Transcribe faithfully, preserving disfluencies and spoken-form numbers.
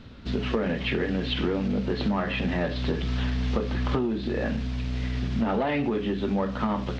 The furniture in this room that this Martian has to put the clues in. Now, language is a more complicated